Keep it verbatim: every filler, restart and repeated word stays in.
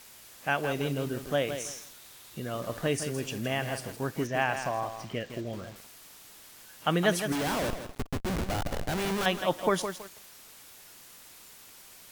That way they know their place. You know, a place in which a man has to work his ass off to get a woman. I mean, that's reality. I mean, like, of course,